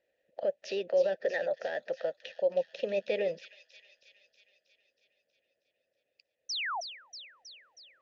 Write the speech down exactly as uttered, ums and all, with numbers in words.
こっち語学なのかとか結構もう決めてるんです